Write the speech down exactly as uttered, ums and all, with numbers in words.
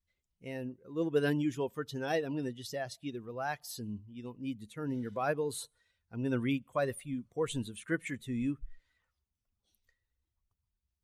And a little bit unusual for tonight, I'm going to just ask you to relax, and you don't need to turn in your Bibles. I'm going to read quite a few portions of Scripture to you.